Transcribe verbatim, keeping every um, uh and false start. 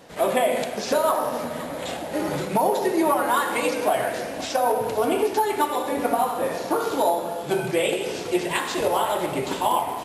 Okay, so, most of you are not bass players. So, let me just tell you a couple of things about this. First of all, the bass is actually a lot like a guitar.